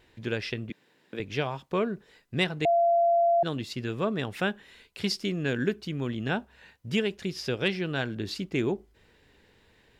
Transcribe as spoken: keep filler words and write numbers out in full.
de la chaîne du avec Gérard Paul, maire des du Cidevum, et enfin Christine Leti Molina, directrice régionale de Citeo.